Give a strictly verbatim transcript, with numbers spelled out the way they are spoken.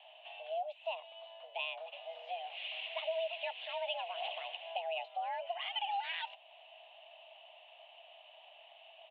New step, then zoom. Suddenly, you're piloting a rocket bike. Barriers blur, gravity laughs.